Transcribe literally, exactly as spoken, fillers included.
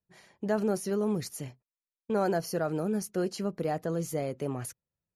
давно свело мышцы, но она все равно настойчиво пряталась за этой маской.